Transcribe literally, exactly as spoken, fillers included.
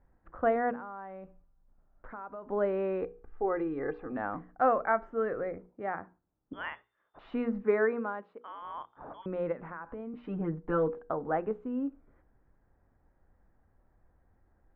Claire and I probably forty years from now. Oh, absolutely. Yeah. She's very much made it happen. She has built a legacy.